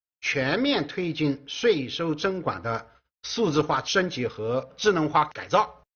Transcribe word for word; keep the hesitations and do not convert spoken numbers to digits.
全面推进税收征管的数字化升级和智能化改造。